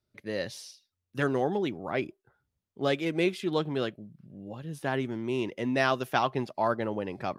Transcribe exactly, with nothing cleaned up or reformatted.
this, they're normally right. Like, it makes you look and be like, what does that even mean? And now the Falcons are going to win and cover.